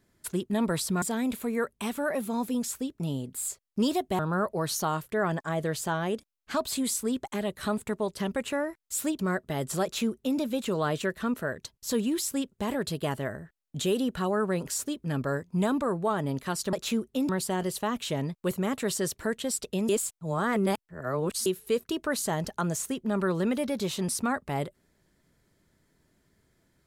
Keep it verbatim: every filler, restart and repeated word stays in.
Sleep Number Smart, designed for your ever-evolving sleep needs. Need a warmer or softer on either side? Helps you sleep at a comfortable temperature? Sleep Smart Beds let you individualize your comfort, so you sleep better together. J D Power ranks Sleep Number number one in customer let you in satisfaction with mattresses purchased in this one. Save fifty percent on the Sleep Number limited edition smart bed.